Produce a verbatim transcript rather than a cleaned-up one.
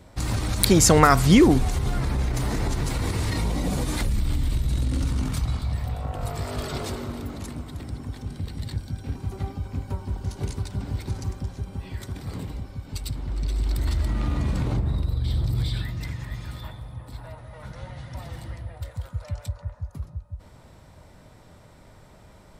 Que isso, é um navio?